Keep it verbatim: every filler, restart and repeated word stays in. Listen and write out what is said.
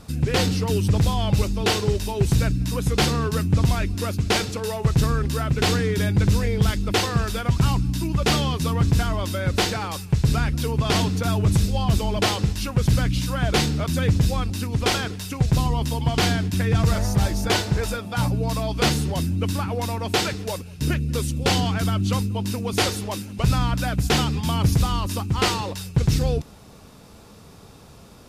The intro's the bomb with a little bow set. Twist and turn, rip the mic, press enter or return. Grab the grade and the green like the fern. Then I'm out through the doors of a caravan scout. Back to the hotel with squaws all about. Should respect shred. I take one to the lead. Two borrow for my man K R S, I said. Is it that one or this one? The flat one or the thick one? Pick the squaw and I jump up to assist one. But nah, that's not my style, so I'll control.